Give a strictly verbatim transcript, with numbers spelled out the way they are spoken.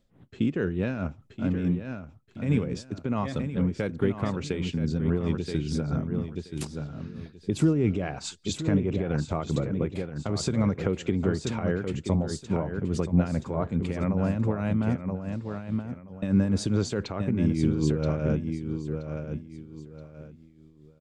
Peter, yeah. Peter, I mean, yeah. Peter, anyways, yeah. it's been awesome. Yeah, anyways, and we've had great awesome. conversations, and really this is, um, really, this is, um, it's really a gas just to kind of get together and talk about it. Like, I was sitting on the couch getting very tired. It's almost, well, it was like nine o'clock in Canada land where I'm at. And then as soon as I start talking to you, uh, you, uh,